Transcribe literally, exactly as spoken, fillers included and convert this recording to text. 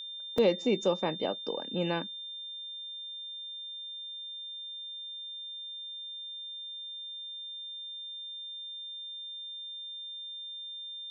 对，自己做饭比较多，你呢？